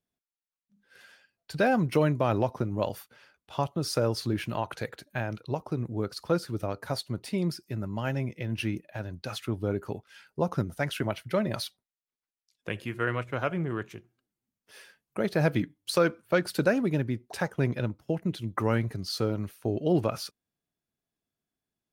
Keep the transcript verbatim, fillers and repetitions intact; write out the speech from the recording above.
Today I'm joined by Lachlan Rolfe, Partner Sales Solution Architect, and Lachlan works closely with our customer teams in the mining, energy, and industrial vertical. Lachlan, thanks very much for joining us. Thank you very much for having me, Richard. Great to have you. So, folks, today we're going to be tackling an important and growing concern for all of us.